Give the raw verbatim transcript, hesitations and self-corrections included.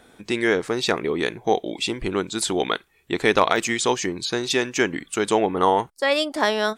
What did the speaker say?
订阅、分享、留言或五星评论支持我们，也可以到 I G 搜寻生鲜眷侣追踪我们哦。最近藤原